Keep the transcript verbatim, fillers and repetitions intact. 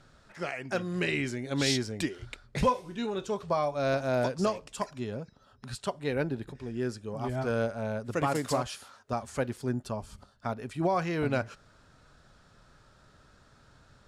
that ending. Amazing, amazing. Stick. But we do want to talk about uh, uh, not sake. Top Gear, because Top Gear ended a couple of years ago yeah. after uh, the Freddie bad Flintoff. crash that Freddie Flintoff had. If you are hearing a